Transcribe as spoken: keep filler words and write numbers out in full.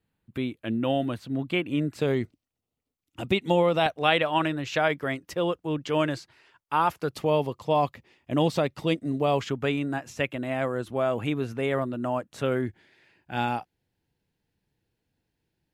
be enormous. And we'll get into a bit more of that later on in the show. Grant Tillett will join us after twelve o'clock, and also Clinton Welsh will be in that second hour as well. He was there on the night too. Uh,